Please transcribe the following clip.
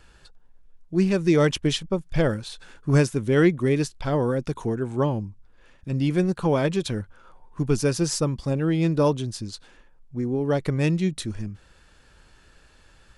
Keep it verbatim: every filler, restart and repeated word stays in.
We have the Archbishop of Paris, who has the very greatest power at the court of Rome, and even the coadjutor, who possesses some plenary indulgences. We will recommend you to him.